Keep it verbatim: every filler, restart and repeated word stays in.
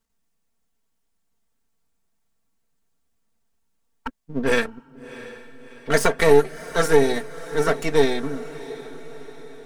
De, esa que es de, es de aquí de